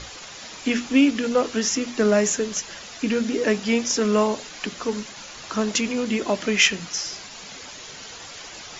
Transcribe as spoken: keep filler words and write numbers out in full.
If we do not receive the license, it will be against the law to com- continue the operations.